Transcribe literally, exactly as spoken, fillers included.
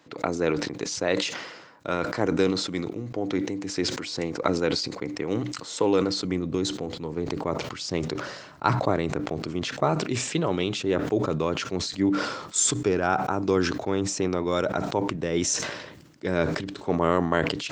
a zero vírgula trinta e sete. Uh, Cardano subindo um vírgula oitenta e seis por cento a zero vírgula cinquenta e um, Solana subindo dois vírgula noventa e quatro por cento a quarenta vírgula vinte e quatro, e finalmente aí a Polkadot conseguiu superar a Dogecoin, sendo agora a top dez uh, cripto com maior market